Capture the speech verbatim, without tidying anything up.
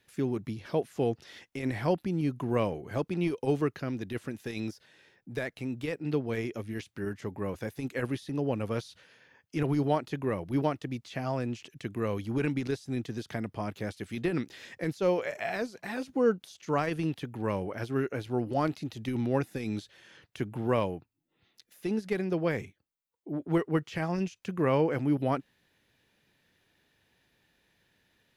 feel would be helpful in helping you grow, helping you overcome the different things that can get in the way of your spiritual growth. I think every single one of us, you know, we want to grow. We want to be challenged to grow. You wouldn't be listening to this kind of podcast if you didn't. And so as as we're striving to grow, as we're as we're wanting to do more things to grow, things get in the way. We're we're challenged to grow, and we want